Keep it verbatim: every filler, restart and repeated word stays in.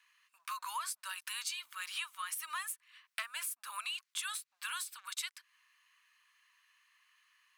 بہٕ گوس دۄیہِ تٲجی ؤرۍ وٲنٛسہِ منٛز ایم ایس دھونی چُست درست وٕچھِتھ